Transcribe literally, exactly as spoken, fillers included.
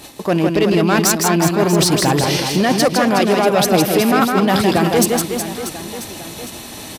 Con el premio Max al mejor musical, Nacho Cano ha llevado hasta IFEMA una gigantesca